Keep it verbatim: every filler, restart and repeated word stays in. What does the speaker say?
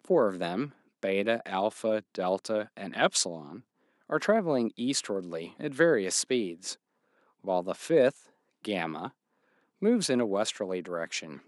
Four of them, Beta, Alpha, Delta, and Epsilon, are traveling eastwardly at various speeds, while the fifth, Gamma, moves in a westerly direction